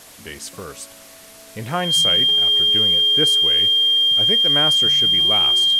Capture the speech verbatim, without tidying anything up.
base first. In hindsight, after doing it this way, I think the master should be last,